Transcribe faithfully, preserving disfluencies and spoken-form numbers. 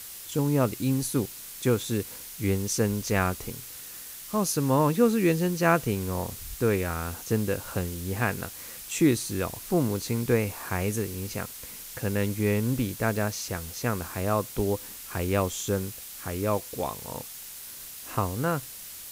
重要的因素就是原生家庭。哦，什么又是原生家庭哦？对啊，真的很遗憾呐、啊。确实哦，父母亲对孩子的影响可能远比大家想象的还要多，还要深，还要广哦。好，那